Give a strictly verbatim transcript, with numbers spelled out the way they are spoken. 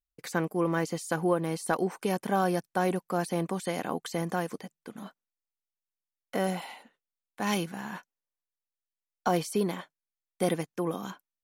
kahdeksankulmaisessa huoneessa uhkeat raajat taidokkaaseen poseeraukseen taivutettuna. Öh, päivää. Ai sinä, tervetuloa.